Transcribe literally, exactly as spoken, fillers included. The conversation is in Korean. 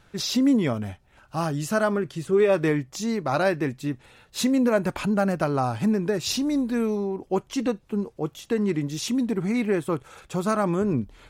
시민위원회, 아, 이 사람을 기소해야 될지 말아야 될지 시민들한테 판단해달라 했는데, 시민들 어찌됐든 어찌된 일인지 시민들이 회의를 해서 저 사람은